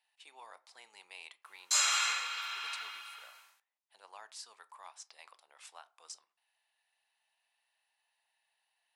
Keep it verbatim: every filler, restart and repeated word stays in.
She wore a plainly made green dress with a toby frill, and a large silver cross dangled on her flat bosom.